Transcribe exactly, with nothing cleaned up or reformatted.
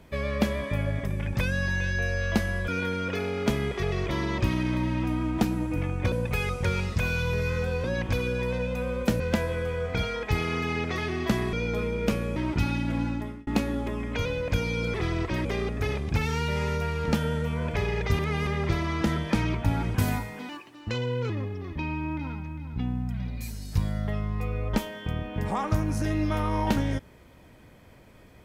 Holland's in my